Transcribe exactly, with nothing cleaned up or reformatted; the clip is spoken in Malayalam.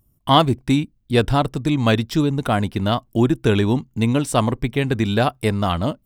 ആ വ്യക്തി യഥാർത്ഥത്തിൽ മരിച്ചുവെന്ന് കാണിക്കുന്ന ഒരു തെളിവും നിങ്ങൾ സമർപ്പിക്കേണ്ടതില്ല എന്നാണ്